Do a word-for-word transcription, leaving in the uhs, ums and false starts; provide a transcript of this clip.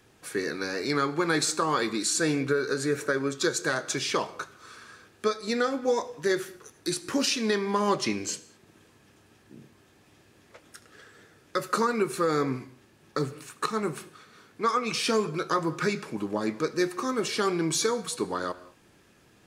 And, uh, you know, when they started, it seemed as if they was just out to shock. But you know what? They've it's pushing them margins of kind of um, of kind of not only showed other people the way, but they've kind of shown themselves the way up.